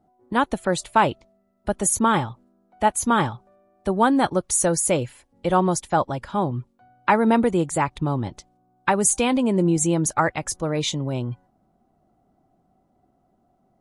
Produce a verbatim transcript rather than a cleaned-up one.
Not the first fight, but the smile. That smile. The one that looked so safe, it almost felt like home. I remember the exact moment. I was standing in the museum's art exploration wing,